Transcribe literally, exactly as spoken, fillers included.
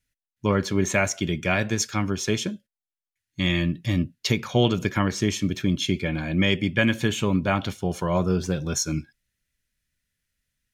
Lord, so we just ask you to guide this conversation and and take hold of the conversation between Chika and I, and may it be beneficial and bountiful for all those that listen.